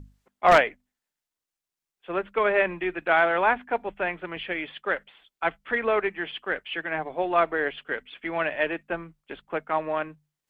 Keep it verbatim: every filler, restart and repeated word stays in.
All right. So let's go ahead and do the dialer. Last couple things, let me show you scripts. I've preloaded your scripts. You're going to have a whole library of scripts. If you want to edit them, just click on one.